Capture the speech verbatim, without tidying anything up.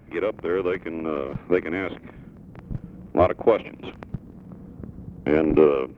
Get up there, they can uh, they can ask a lot of questions. And uh,